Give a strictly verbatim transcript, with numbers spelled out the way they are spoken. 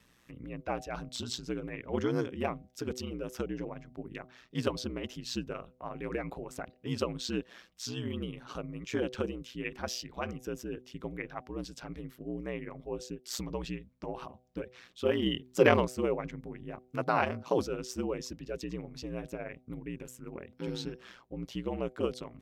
里面大家很支持这个内容，我觉得那个一样，这个经营的策略就完全不一样。一种是媒体式的、呃、流量扩散，一种是基于你很明确的特定 T A， 他喜欢你这次提供给他，不论是产品、服务、内容或者是什么东西都好。对，所以这两种思维完全不一样。那当然，后者的思维是比较接近我们现在在努力的思维，就是我们提供了各种